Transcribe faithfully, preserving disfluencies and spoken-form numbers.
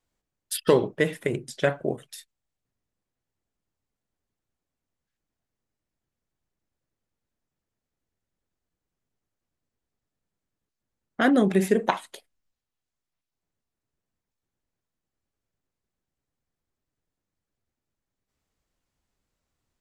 Show, perfeito, de acordo. Ah, não, prefiro parque.